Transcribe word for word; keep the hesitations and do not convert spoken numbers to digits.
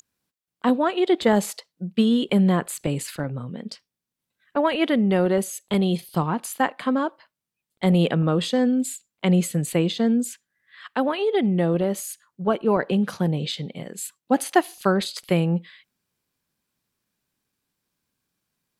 I want you to just be in that space for a moment. I want you to notice any thoughts that come up, any emotions, any sensations. I want you to notice what your inclination is. What's the first thing